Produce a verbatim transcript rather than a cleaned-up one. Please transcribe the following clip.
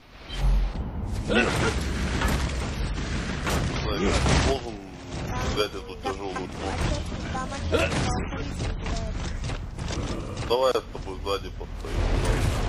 Должен взять эту тяжелую помощь. Давай я с тобой сзади постою.